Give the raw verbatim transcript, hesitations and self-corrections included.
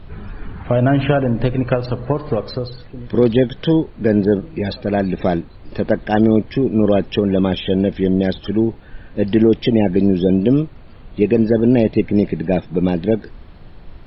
Financial and technical support to access ፕሮጀክቱ ገንዘብ ያስተላልፋል ተጠቃሚዎቹ ኑሯቸውን ለማሸነፍ የሚያስችሉ እድሎችን ያገኙ ዘንድም የገንዘብና የቴክኒክ ድጋፍ በማድረግ